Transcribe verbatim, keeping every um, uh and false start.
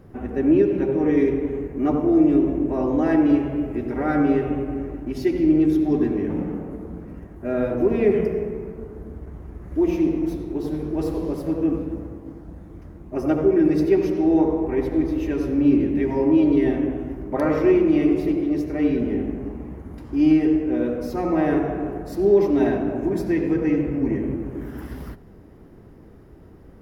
Это мир, который наполнен волнами, ветрами и всякими невзгодами. Вы очень ознакомлены с тем, что происходит сейчас в мире. Треволнения, поражения и всякие нестроения. И самое сложное — выстоять в этой буре.